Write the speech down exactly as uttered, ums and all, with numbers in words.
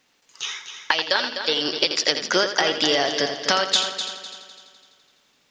I don't think it's a good idea to touch